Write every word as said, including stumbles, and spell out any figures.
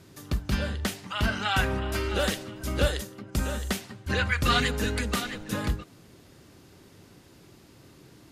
Everybody, everybody.